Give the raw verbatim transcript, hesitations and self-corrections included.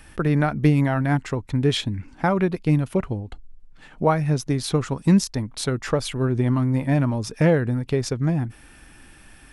Poverty not being our natural condition, how did it gain a foothold? Why has the social instinct so trustworthy among the animals erred in the case of man?